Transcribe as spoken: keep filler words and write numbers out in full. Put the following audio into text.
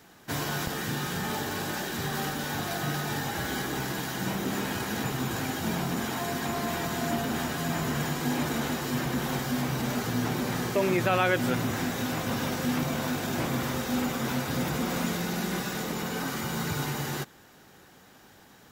东尼莎拉个子。